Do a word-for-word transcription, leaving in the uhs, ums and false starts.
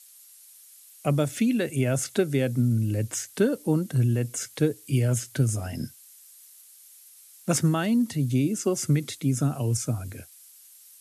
Aber viele Erste werden Letzte und Letzte Erste sein. Was meint Jesus mit dieser Aussage?